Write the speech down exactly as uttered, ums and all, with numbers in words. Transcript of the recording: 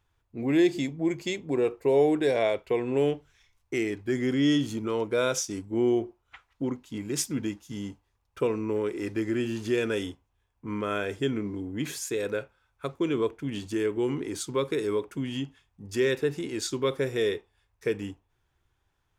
ngureki ɓurki ɓura towde ha tolno e degreji nogas e goo ɓurki lesɗude ki tolno e degreji jeenayi ma hendu ndu wif seeɗa hakkunde waktuji jeegom e subaka e waktuji jeetati e subaka he kadi